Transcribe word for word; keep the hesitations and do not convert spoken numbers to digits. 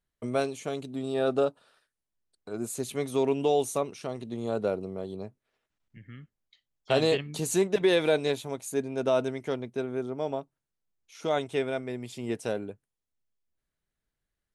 Ben şu anki dünyada e, seçmek zorunda olsam şu anki dünya derdim ya yine. Hı hı. Yani Hani benim kesinlikle bir evrende yaşamak istediğinde daha deminki örnekleri veririm ama şu anki evren benim için yeterli.